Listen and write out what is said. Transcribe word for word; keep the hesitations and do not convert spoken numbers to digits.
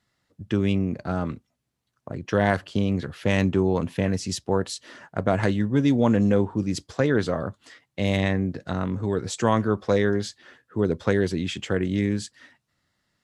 doing um, like DraftKings or FanDuel and fantasy sports about how you really want to know who these players are and um, who are the stronger players, who are the players that you should try to use.